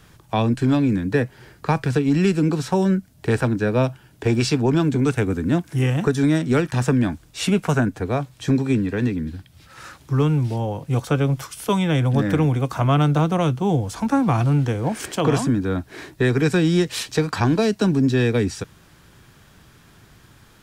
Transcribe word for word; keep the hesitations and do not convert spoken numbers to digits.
구십이 명이 있는데 그 앞에서 일, 이 등급 서운 대상자가 백이십오 명 정도 되거든요. 예. 그중에 십오 명, 십이 퍼센트가 중국인이라는 얘기입니다. 물론 뭐 역사적인 특성이나 이런 것들은 네. 우리가 감안한다 하더라도 상당히 많은데요, 숫자가. 그렇습니다. 예, 그래서 이게 제가 간과했던 문제가 있어요.